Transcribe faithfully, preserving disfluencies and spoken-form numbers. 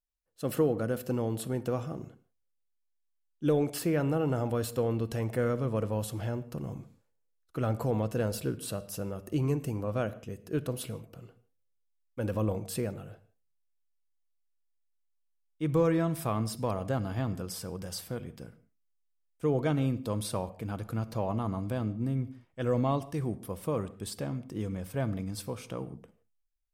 som frågade efter någon som inte var han. Långt senare, när han var i stånd att tänka över vad det var som hänt honom, skulle han komma till den slutsatsen att ingenting var verkligt utom slumpen. Men det var långt senare. I början fanns bara denna händelse och dess följder. Frågan är inte om saken hade kunnat ta en annan vändning eller om alltihop var förutbestämt i och med främlingens första ord.